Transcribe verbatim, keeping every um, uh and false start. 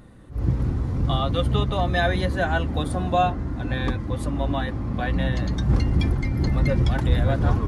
દોસ્તો, તો અમે આવી ગયા છે હાલ કોસંબા, અને કોસંબામાં એક ભાઈને મદદ માટે આવ્યા હતા.